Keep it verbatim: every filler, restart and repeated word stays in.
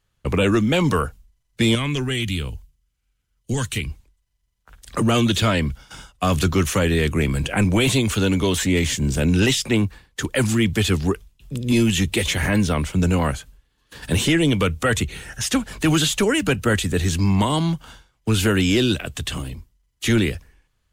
But I remember being on the radio, working around the time of the Good Friday Agreement and waiting for the negotiations and listening to every bit of re- news you get your hands on from the north and hearing about Bertie. A sto- there was a story about Bertie that his mom was very ill at the time, Julia.